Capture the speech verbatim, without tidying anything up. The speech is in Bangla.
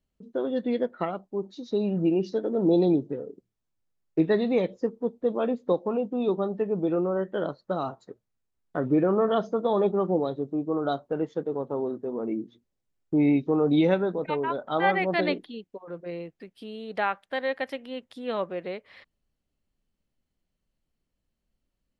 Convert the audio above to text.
বুঝতে হবে যে তুই এটা খারাপ করছিস, সেই জিনিসটা তোকে মেনে নিতে হবে। এটা যদি অ্যাকসেপ্ট করতে পারিস তখনই তুই ওখান থেকে বেরোনোর একটা রাস্তা আছে। আর বেরোনোর রাস্তা তো অনেক রকম আছে, তুই কোনো ডাক্তারের সাথে কথা বলতে পারিস, তুই কোনো রিহ্যাবে কথা বলতে, ডাক্তার আমার মতে। এখানে কি করবে? তুই কি ডাক্তারের কাছে গিয়ে কি হবে রে?